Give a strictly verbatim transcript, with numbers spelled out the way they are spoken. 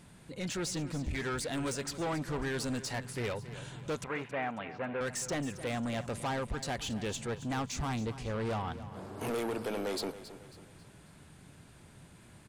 interest in computers and was exploring careers in the tech field. The three families and their extended family at the Fire Protection District now trying to carry on. It would have been amazing.